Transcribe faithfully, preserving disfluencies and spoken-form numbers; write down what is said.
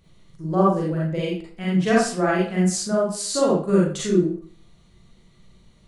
Lovely when baked, and just right, and smelled so good too.